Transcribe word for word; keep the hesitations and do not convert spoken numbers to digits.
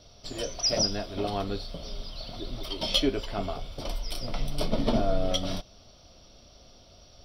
To get the Ken and that, the limers, it should have come up. Um,